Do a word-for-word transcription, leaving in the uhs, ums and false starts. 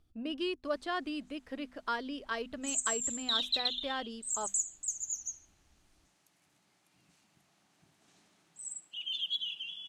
मिगी त्वचा दी दिक्ख रिक्ख आह्‌ली आइटमें आइटमें आस्तै त्यहारी आफ